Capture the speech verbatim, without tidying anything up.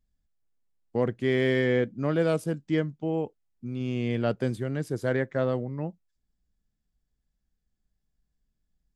porque no le das el tiempo ni la atención necesaria a cada uno.